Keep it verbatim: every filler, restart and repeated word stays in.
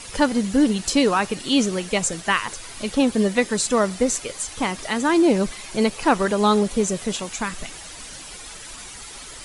Coveted booty, too, I could easily guess at that. It came from the vicar's store of biscuits, kept, as I knew, in a cupboard along with his official trapping.